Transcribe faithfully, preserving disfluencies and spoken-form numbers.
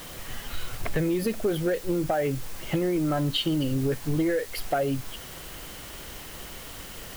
The music was written by Henry Mancini with lyrics by